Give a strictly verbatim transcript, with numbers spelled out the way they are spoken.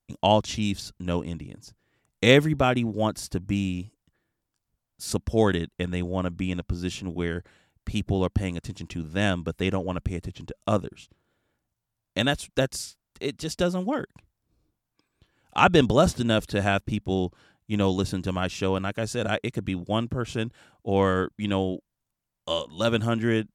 all Chiefs, no Indians. Everybody wants to be supported, and they want to be in a position where people are paying attention to them, but they don't want to pay attention to others. And that's that's it just doesn't work. I've been blessed enough to have people, you know, listen to my show. And like I said, I, it could be one person or, you know, eleven hundred